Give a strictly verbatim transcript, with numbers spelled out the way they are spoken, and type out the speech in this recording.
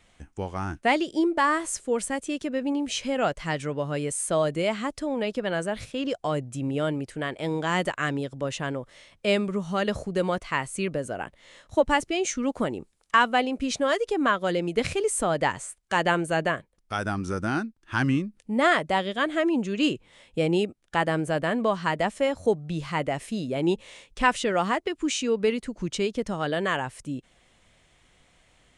واقعا. ولی این بحث فرصتیه که ببینیم چرا تجربه های ساده، حتی اونایی که به نظر خیلی عادی میان، میتونن انقدر عمیق باشن و امر رو حال خود ما تأثیر بذارن. خب پس بیاین شروع کنیم. اولین پیشنهادی که مقاله میده خیلی ساده است. قدم زدن. قدم زدن؟ همین؟ نه، دقیقاً همین جوری. یعنی قدم زدن با هدف خب بی هدفی، یعنی کفش راحت بپوشی و بری تو کوچه‌ای که تا حالا نرفتی.